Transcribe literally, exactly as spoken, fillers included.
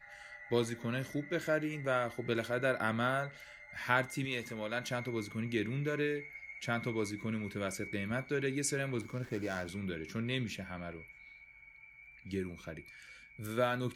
بازیکنای خوب بخرین و خب بالاخره در عمل هر تیمی احتمالاً چند تا بازیکن گرون داره، چند تا بازیکن متوسط قیمت داره، یه سری هم بازیکن خیلی ارزون داره، چون نمیشه همه رو گرون خرید. و نکته